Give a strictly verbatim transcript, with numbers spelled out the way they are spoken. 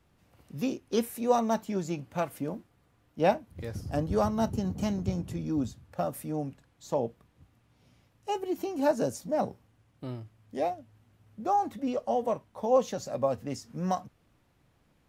The, if you are not using perfume, yeah, yes, and you are not intending to use perfumed soap, everything has a smell. Mm. Yeah, don't be over cautious about this.